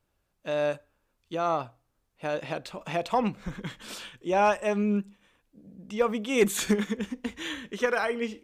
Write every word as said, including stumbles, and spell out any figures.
Äh, ja, Herr, Herr, To- Herr Tom. Ja, ähm, ja, wie geht's? Ich hätte eigentlich